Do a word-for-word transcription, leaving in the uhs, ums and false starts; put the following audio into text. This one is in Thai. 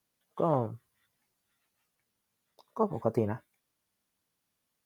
ก็ ก็ปกตินะ